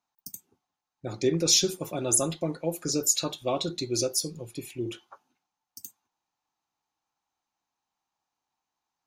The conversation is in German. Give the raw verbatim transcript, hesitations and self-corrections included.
Nachdem das Schiff auf einer Sandbank aufgesetzt hat, wartet die Besatzung auf die Flut.